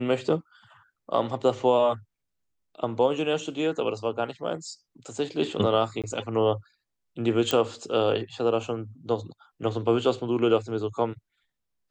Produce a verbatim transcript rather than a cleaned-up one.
möchte. Ähm, habe davor am Bauingenieur studiert, aber das war gar nicht meins tatsächlich. Und danach ging es einfach nur in die Wirtschaft. Äh, ich hatte da schon noch, noch so ein paar Wirtschaftsmodule, dachte mir so, komm,